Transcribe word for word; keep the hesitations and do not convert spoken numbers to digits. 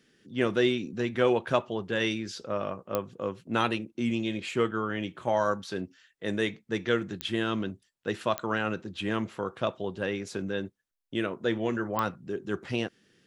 you know, they, they go a couple of days uh, of, of not eating any sugar or any carbs. And, and they, they go to the gym and they fuck around at the gym for a couple of days. And then, you know, they wonder why their, their pants